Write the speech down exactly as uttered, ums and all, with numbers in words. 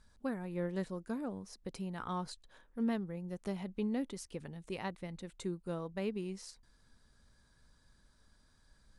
"Where are your little girls?" Bettina asked, remembering that there had been notice given of the advent of two girl babies.